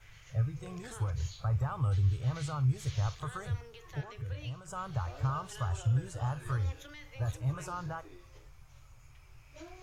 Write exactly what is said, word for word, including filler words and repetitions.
everything newsworthy by downloading the Amazon Music app for free. Or go to amazon dot com slash news ad free. That's Amazon dot com.